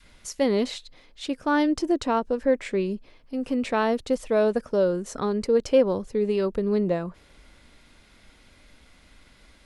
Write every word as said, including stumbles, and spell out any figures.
Finished, she climbed to the top of her tree and contrived to throw the clothes onto a table through the open window.